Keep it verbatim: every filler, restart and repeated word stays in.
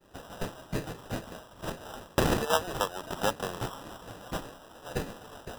Как будет готовить?